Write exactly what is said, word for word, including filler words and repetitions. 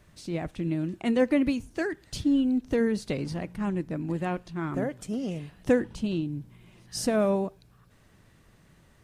Thursday afternoon, and there are going to be thirteen Thursdays. I counted them without Tom. Thirteen. Thirteen. So